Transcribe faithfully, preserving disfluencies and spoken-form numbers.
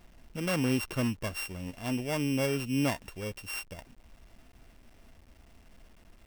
The memories come bustling, and one knows not where to stop.